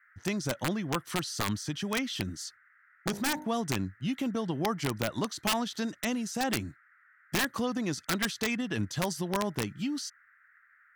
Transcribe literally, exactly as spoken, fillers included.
Things that only work for some situations. With Mack Weldon, you can build a wardrobe that looks polished in any setting. Their clothing is understated and tells the world that you